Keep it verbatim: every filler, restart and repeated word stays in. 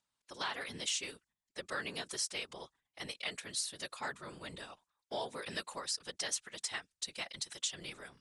The ladder in the chute, the burning of the stable, and the entrance through the card room window, all were in the course of a desperate attempt to get into the chimney room.